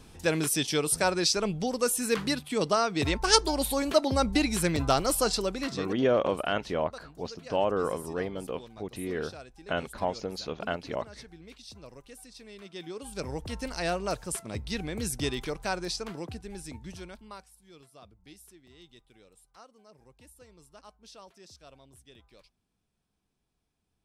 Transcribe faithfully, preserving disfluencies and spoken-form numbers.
seçiyoruz kardeşlerim. Burada size bir tüyo daha vereyim. Daha doğrusu oyunda bulunan bir gizemin daha nasıl açılabileceğini. Maria of Antioch was the daughter of Raymond of Poitiers and Constance of Antioch. Açabilmek için de roket seçeneğine geliyoruz ve roketin ayarlar kısmına girmemiz gerekiyor kardeşlerim. Roketimizin gücünü maxlıyoruz abi. beş seviyeye getiriyoruz. Ardından roket sayımızda altmış altıya çıkarmamız gerekiyor.